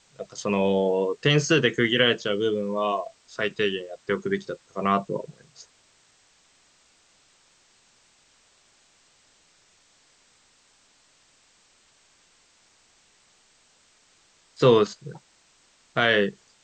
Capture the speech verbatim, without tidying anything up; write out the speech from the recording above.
なんかその点数で区切られちゃう部分は最低限やっておくべきだったかなとは思います。そうですね。はい。